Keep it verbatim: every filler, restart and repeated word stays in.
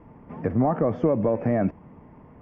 If Marco saw both hands,